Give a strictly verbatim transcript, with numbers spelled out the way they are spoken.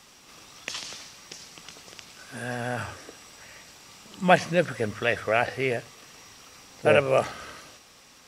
Uh, my significant place right here. That yeah. about